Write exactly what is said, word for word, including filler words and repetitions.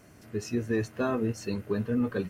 Especies de esta ave se encuentran localizadas